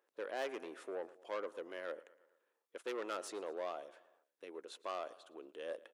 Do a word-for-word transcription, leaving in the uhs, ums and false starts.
Their agony formed part of their merit. If they were not seen alive, they were despised when dead.